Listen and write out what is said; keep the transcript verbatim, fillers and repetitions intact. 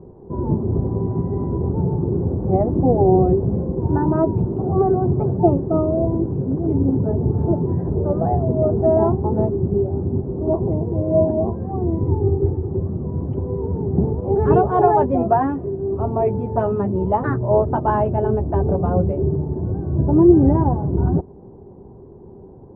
Careful. Mama, tu menurut saya. Mama yang udah anak dia. Araw-araw ka din ba, Ma'am Margie, sa Manila? Ah. O sa bahay ka lang nagtatrabaho din? Sa Manila.